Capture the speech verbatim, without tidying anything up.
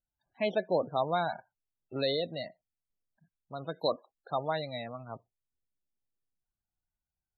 ให้สะกดคำว่า red เนี่ยมันสะกดคำว่ายังไงบ้างครับ